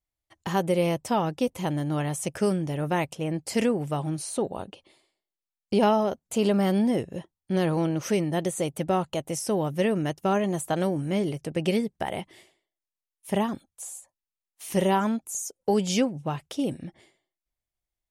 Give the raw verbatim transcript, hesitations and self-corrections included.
hade det tagit henne några sekunder att verkligen tro vad hon såg. Ja, till och med nu, när hon skyndade sig tillbaka till sovrummet, var det nästan omöjligt att begripa det. Frans. Frans och Joakim.